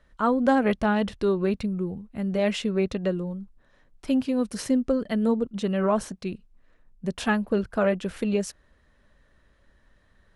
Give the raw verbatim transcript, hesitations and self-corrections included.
Auda retired to a waiting room, and there she waited alone, thinking of the simple and noble generosity, the tranquil courage of Phileas.